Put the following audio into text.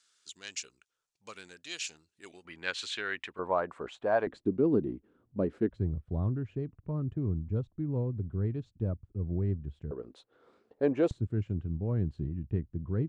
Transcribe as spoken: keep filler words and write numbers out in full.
as mentioned, but in addition, it will be necessary to provide for static stability by fixing a flounder-shaped pontoon just below the greatest depth of wave disturbance, and just sufficient in buoyancy to take the great